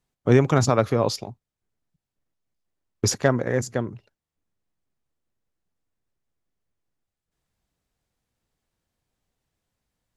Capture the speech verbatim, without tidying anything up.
ودي ممكن اساعدك فيها اصلا. بس كمل ايه، كمل.